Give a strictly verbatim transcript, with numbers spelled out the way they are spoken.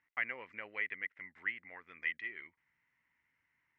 I know of no way to make them breed more than they do.